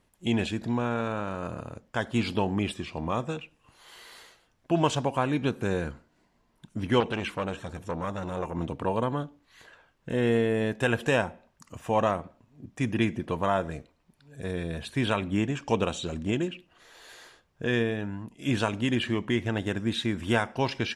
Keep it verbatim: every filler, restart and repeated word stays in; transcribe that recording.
Είναι ζήτημα κακής δομής της ομάδας που μας αποκαλύπτεται δύο-τρεις φορές κάθε εβδομάδα ανάλογα με το πρόγραμμα. Ε, τελευταία φορά την Τρίτη το βράδυ ε, στη Ζαλγκίρις, κόντρα στη Ζαλγκίρις. Ε, η Ζαλγκίρις, η οποία είχε να κερδίσει διακόσιες